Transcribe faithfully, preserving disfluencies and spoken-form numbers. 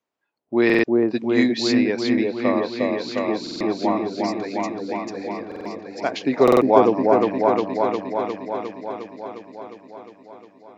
with with the new C S V car. It's actually got a one.